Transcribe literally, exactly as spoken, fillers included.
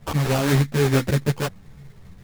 No záleží to, že predpoklad